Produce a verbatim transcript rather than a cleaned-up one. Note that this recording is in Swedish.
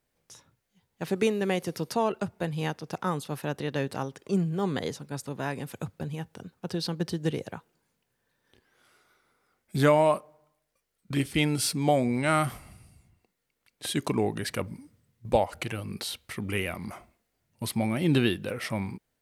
Jag förbinder mig till total öppenhet och tar ansvar för att reda ut allt inom mig som kan stå vägen för öppenheten. Vad tusan betyder det då? Ja, det finns många psykologiska bakgrundsproblem hos många individer som